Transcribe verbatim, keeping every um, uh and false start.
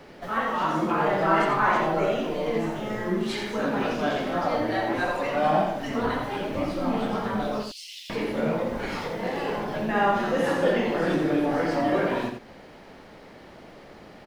No, this is the new version.